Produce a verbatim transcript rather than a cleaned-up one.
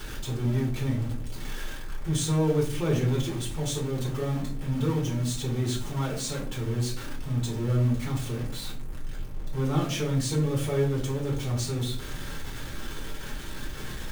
to the new king, who saw with pleasure that it was possible to grant indulgence to these quiet sectaries and to the Roman Catholics, without showing similar favour to other classes